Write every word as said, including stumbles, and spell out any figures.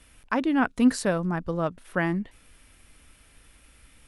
I do not think so, my beloved friend.